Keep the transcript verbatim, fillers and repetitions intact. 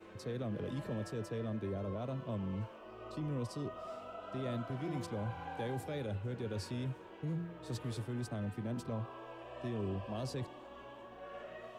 tale om, eller I kommer til at tale om det, jeg der var der om ti minutters tid. Det er en bevillingslov. Det er jo fredag, hørte jeg dig sige. Mm. Så skal vi selvfølgelig snakke om finanslov. Det er jo meget sigt.